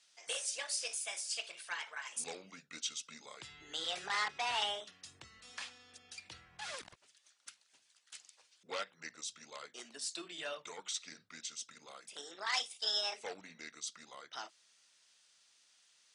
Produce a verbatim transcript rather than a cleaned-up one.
Bitch, your shit says chicken fried rice. Lonely bitches be like, me and my bae. Whack niggas be like, in the studio. Dark skinned bitches be like, team light skin. Phony niggas be like, pop.